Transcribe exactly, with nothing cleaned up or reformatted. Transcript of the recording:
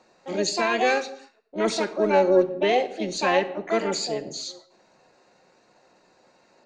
Rissaga no s'ha conegut bé fins a èpoques recents.